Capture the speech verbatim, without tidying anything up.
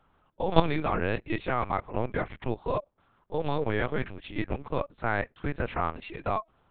欧盟领导人也向马克龙表示祝贺。欧盟委员会主席容克在推特上写道：